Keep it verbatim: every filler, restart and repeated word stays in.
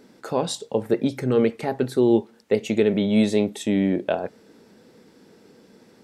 cost of the economic capital that you're going to be using to uh,